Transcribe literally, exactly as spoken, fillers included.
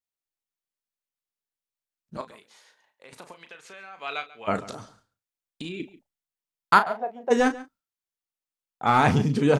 Ok. Esta fue mi tercera, va la cuarta. Y. Ah, ¿es la quinta ya? Ay, yo ya